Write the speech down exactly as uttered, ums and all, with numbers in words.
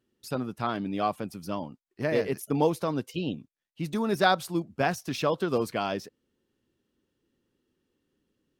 percent of the time in the offensive zone. Yeah, it's the most on the team. He's doing his absolute best to shelter those guys.